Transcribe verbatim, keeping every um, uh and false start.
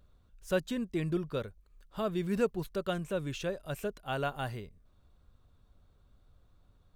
सचिन तेंडुलकर हा विविध पुस्तकांचा विषय असत आला आहे.